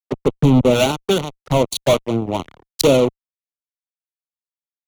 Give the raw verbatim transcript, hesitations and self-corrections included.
the cream thereafter, have to call it sparkling wine. So